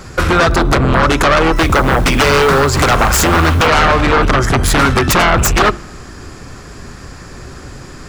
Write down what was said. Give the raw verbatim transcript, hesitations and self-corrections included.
datos de Mónica Bayote como videos, grabaciones de audio, transcripciones de chats y